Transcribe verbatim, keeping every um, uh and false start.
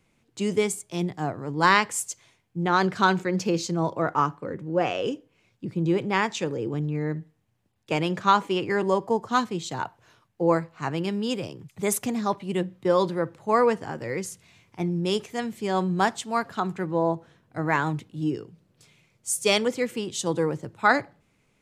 Do this in a relaxed, non-confrontational or awkward way. You can do it naturally when you're getting coffee at your local coffee shop or having a meeting. This can help you to build rapport with others and make them feel much more comfortable around you. Stand with your feet shoulder width apart.